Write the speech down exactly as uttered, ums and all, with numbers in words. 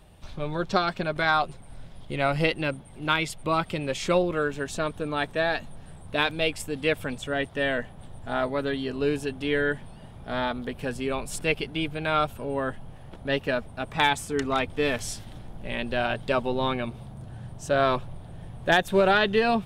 when we're talking about, you know, hitting a nice buck in the shoulders or something like that, that makes the difference right there. Uh, whether you lose a deer um, because you don't stick it deep enough, or make a, a pass through like this and uh, double lung them. So that's what I do.